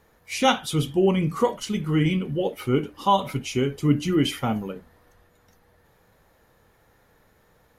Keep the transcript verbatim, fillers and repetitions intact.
Schatz was born in Croxley Green, Watford, Hertfordshire to a Jewish family.